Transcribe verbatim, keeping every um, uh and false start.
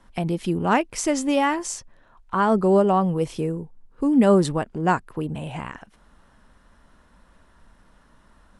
"And if you like," says the ass, "I'll go along with you. Who knows what luck we may have?"